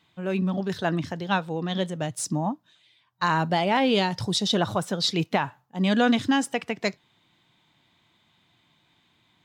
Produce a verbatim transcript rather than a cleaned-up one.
לא יגמרו בכלל מחדירה, והוא אומר את זה בעצמו. הבעיה היא התחושה של החוסר שליטה. אני עוד לא נכנס, טק, טק, טק.